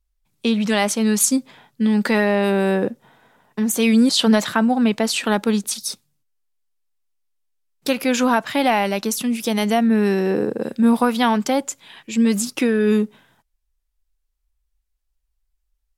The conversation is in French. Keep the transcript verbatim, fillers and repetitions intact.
et lui dans la sienne aussi. Donc, euh, on s'est unis sur notre amour, mais pas sur la politique. Quelques jours après, la, la question du Canada me, me revient en tête. Je me dis que